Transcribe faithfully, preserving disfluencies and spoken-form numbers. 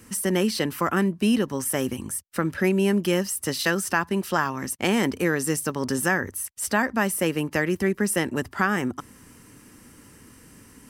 Destination for unbeatable savings, from premium gifts to show-stopping flowers and irresistible desserts. Start by saving thirty-three percent with Prime.